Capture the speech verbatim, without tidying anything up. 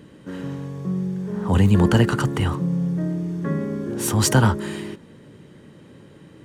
俺にもたれかかってよ。そうしたら